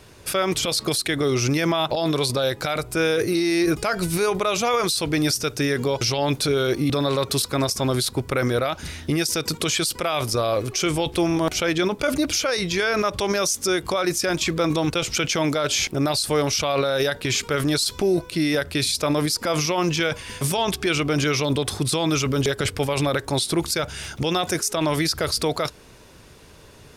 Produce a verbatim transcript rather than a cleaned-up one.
F M Trzaskowskiego już nie ma, on rozdaje karty i tak wyobrażałem sobie niestety jego rząd i Donalda Tuska na stanowisku premiera i niestety to się sprawdza. Czy wotum przejdzie? No pewnie przejdzie, natomiast koalicjanci będą też przeciągać na swoją szalę jakieś pewnie spółki, jakieś stanowiska w rządzie. Wątpię, że będzie rząd odchudzony, że będzie jakaś poważna rekonstrukcja, bo na tych stanowiskach, stołkach